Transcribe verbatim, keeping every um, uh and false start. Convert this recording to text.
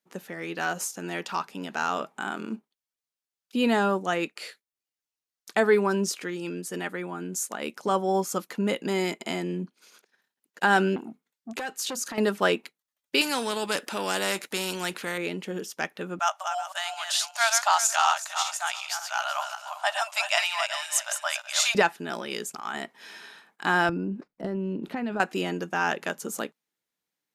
the fairy dust, and they're talking about, um, you know, like everyone's dreams and everyone's like levels of commitment, and um, Guts just kind of like being a little bit poetic, being like very introspective about the whole thing, which throws Casca off because she's not used to that at all. I don't think anyone is, but like she definitely is not. Um, and kind of at the end of that, Guts is like,